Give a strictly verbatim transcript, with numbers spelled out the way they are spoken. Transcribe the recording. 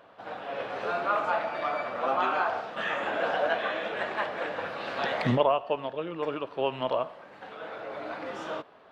المرأة أقوى من الرجل والرجل أقوى من المرأة.